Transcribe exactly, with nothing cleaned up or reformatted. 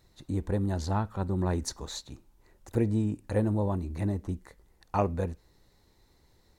je pre mňa základom laickosti, tvrdí renomovaný genetik Albert